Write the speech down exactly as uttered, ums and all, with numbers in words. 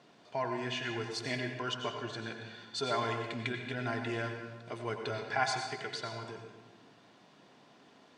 I'll reissue with standard burst buckers in it, so that way you can get, get an idea of what uh, passive pickups sound with it.